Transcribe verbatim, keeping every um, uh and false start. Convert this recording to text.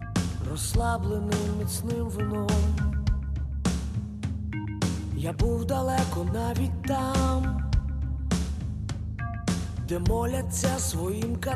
розслабленим міцним вином. Я був далеко навіть там, де моляться своїм